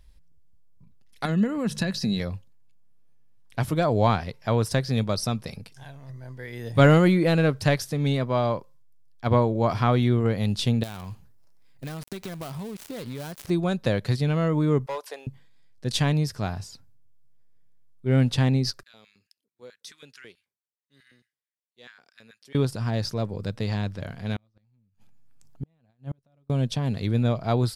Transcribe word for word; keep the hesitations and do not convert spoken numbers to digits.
I remember I was texting you. I forgot why. I was texting you about something. I don't remember either. But I remember you ended up texting me about about what how you were in Qingdao. And I was thinking about, oh shit, you actually went there. Because you remember we were both in the Chinese class. We were in Chinese, um, we're two and three. Mm-hmm. Yeah, and then three was the highest level that they had there. And I was like, hmm, man, I never thought of going to China. Even though I was